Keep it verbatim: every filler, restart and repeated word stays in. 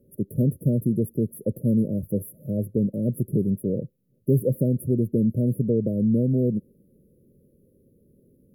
the Kent County District's Attorney Office has been advocating for. This offense would have been punishable by no more than